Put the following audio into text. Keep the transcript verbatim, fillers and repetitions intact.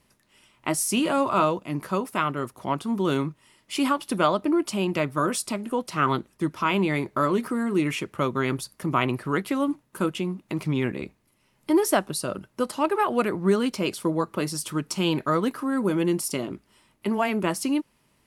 As C O O and co-founder of Quantum Bloom, she helps develop and retain diverse technical talent through pioneering early career leadership programs combining curriculum, coaching, and community. In this episode, they'll talk about what it really takes for workplaces to retain early career women in STEM and why investing in